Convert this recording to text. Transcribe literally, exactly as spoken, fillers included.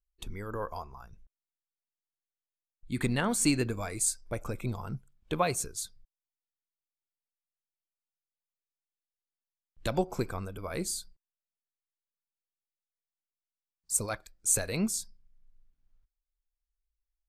to Mirador Online. You can now see the device by clicking on Devices. Double-click on the device, select Settings,